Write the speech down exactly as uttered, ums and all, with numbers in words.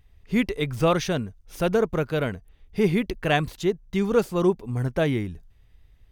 Heat एक्झॉर्शन सदर प्रकरण हे हीट क्रॅम्प्सचे तीव्र स्वरूप म्हणता येईल.